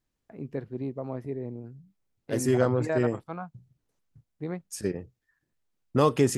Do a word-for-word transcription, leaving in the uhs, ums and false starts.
interferir, vamos a decir, en, Así en la digamos vida de la que, persona. Dime. sí. No, que si